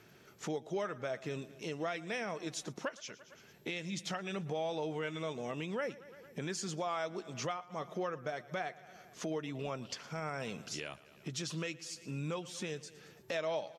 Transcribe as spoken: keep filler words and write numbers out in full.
for a quarterback. And, and right now, it's the pressure. And he's turning the ball over at an alarming rate. And this is why I wouldn't drop my quarterback back forty-one times. Yeah. It just makes no sense at all.